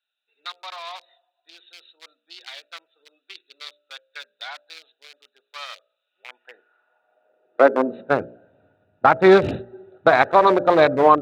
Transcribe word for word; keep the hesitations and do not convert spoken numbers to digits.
Number of pieces will be, items will be inspected. That is going to differ. One thing. Right, understand? That is the economical advantage.